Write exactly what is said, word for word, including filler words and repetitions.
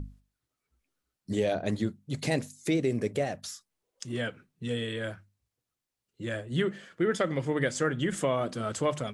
Yeah, and you you can't fit in the gaps. Yeah, yeah, yeah, yeah. Yeah, you. We were talking before we got started. You fought uh, twelve times.